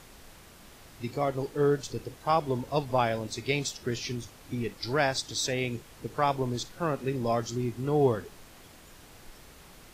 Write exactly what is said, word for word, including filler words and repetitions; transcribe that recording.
The Cardinal urged that the problem of violence against Christians be addressed, saying the problem is currently largely ignored.